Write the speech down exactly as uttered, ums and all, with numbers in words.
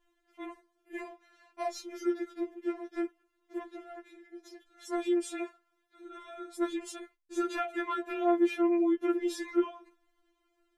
Snažím se, snažím se, za Jákem Michaelovi vyšel můj první single.